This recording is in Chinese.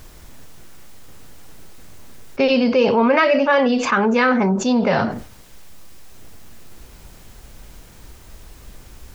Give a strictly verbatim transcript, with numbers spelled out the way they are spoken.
对对对，我们那个地方离长江很近的。